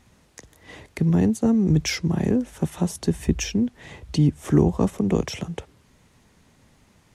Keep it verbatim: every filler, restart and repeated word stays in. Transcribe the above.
Gemeinsam mit Schmeil verfasste Fitschen die "Flora von Deutschland".